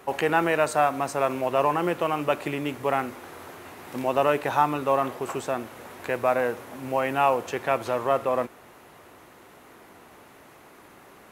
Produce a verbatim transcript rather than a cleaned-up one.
ممکنه میرسه مثلا مادرها نمیتونن به کلینیک برن، مادرایی که حمل دارن خصوصا که برای معاینه و چکاپ ضرورت دارن.